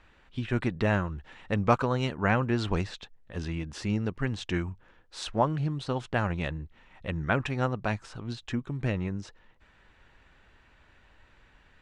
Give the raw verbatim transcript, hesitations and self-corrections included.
He took it down, and buckling it round his waist, as he had seen the Prince do, swung himself down again, and mounting on the backs of his two companions,